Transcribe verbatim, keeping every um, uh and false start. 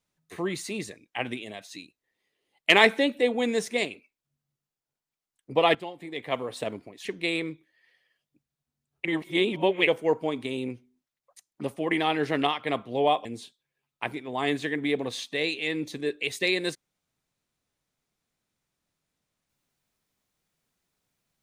preseason out of the N F C. And I think they win this game. But I don't think they cover a seven-point strip game. You won't win a four-point game. The 49ers are not going to blow out. I think the Lions are going to be able to stay into the stay in this